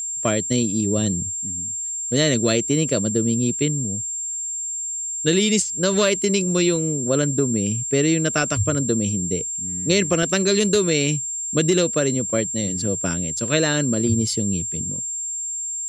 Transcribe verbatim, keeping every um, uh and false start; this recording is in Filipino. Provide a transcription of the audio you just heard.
part na iiwan. Mm-hmm. Kunyari, nag-whitening ka, madumi ngipin mo. Nalinis, na-whitening mo yung walang dumi, pero yung natatakpan ng dumi, hindi. Mm-hmm. Ngayon, pag natanggal yung dumi, madilaw pa rin yung part na yun. So, pangit. So, kailangan malinis yung ngipin mo.